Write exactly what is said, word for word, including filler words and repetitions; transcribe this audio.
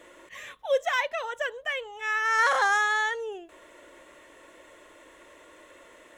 ผู้ชายขอฉันแต่งงาน